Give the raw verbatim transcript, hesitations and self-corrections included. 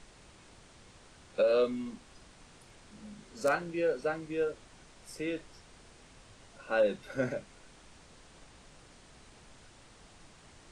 Ähm, sagen wir, sagen wir, zählt halb.